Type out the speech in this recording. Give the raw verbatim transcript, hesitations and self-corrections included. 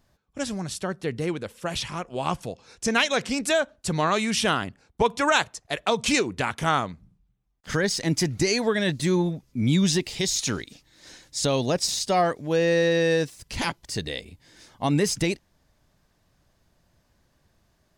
Who doesn't want to start their day with a fresh, hot waffle? Tonight, La Quinta, tomorrow you shine. Book direct at L Q dot com. Chris, and today we're going to do music history. So let's start with Cap today. On this date,